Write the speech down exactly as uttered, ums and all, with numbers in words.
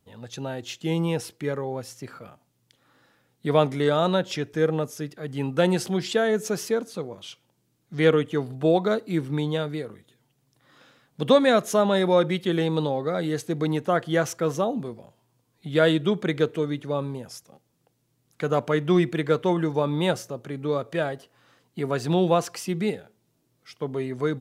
начиная чтение с первого стиха. Евангелие Иоанна четырнадцать один. «Да не смущается сердце ваше, веруйте в Бога и в меня веруйте. В доме Отца моего обителей много, а если бы не так, я сказал бы вам, я иду приготовить вам место. Когда пойду и приготовлю вам место, приду опять и возьму вас к себе, чтобы и вы